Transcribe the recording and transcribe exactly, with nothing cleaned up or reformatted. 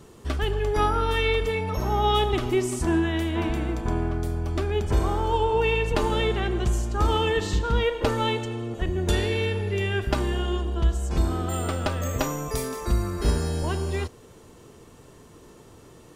And riding on his sleigh, where it's always white and the stars shine bright, and reindeer fill the sky. Wonders